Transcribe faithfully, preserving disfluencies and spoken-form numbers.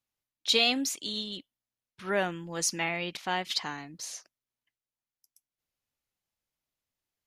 James E. Broome was married five times.